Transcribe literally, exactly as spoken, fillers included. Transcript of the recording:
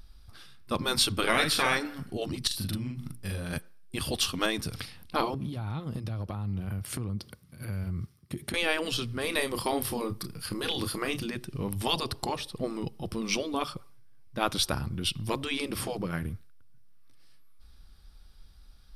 Dat mensen bereid zijn om iets te doen uh, in Gods gemeente. Nou ja, en daarop aanvullend. Uh, kun jij ons het meenemen gewoon voor het gemiddelde gemeentelid wat het kost om op een zondag daar te staan? Dus wat doe je in de voorbereiding?